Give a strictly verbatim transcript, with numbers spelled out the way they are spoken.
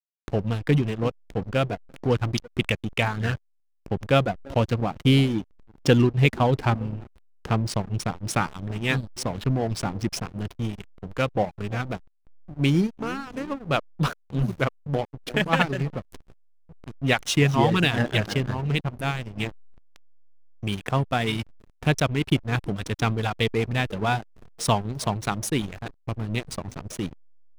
ผมมาก็อยู่ในรถผมก็แบบกลัวทำผิดผิดกติกานะผมก็แบบพอจังหวะที่จะลุ้นให้เขาทำทำสองสามสามอะไรเงี้ยสองชั่วโมงสามสิบสามนาทีผมก็บอกเลยนะแบบมีมากไม่ต้องแบบแบบบอกชาวบ้านเลยแบบอยากเชียร์น้องมันอ่ะอยากเชียร์น้องไม่ให้ทำได้อย่างเงี้ยมีเข้าไปถ้าจำไม่ผิดนะผมอาจจะจำเวลาเป๊ะๆไม่ได้แต่ว่าสอง สอง สาม สี่ฮะประมาณเนี้ยสอง สาม สี่